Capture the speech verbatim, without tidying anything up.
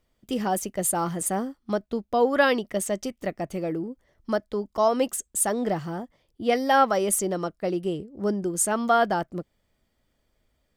ಐತಿಹಾಸಿಕ ಸಾಹಸ ಮತ್ತು ಪೌರಾಣಿಕ ಸಚಿತ್ರ ಕಥೆಗಳು ಮತ್ತು ಕಾಮಿಕ್ಸ್ ಸಂಗ್ರಹ ಎಲ್ಲಾ ವಯಸ್ಸಿನ ಮಕ್ಕಳಿಗೆ ಒಂದು ಸಂವಾದಾತ್ಮಕ